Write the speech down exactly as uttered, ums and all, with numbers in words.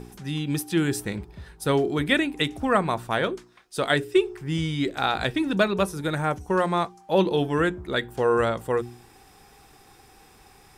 the mysterious thing. So we're getting a Kurama file. So I think the uh, I think the battle bus is gonna have Kurama all over it, like for uh, for